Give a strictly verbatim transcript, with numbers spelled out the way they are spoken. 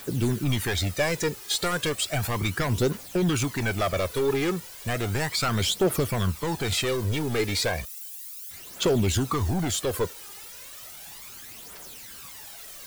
doen universiteiten, start-ups en fabrikanten onderzoek in het laboratorium naar de werkzame stoffen van een potentieel nieuw medicijn. Ze onderzoeken hoe de stoffen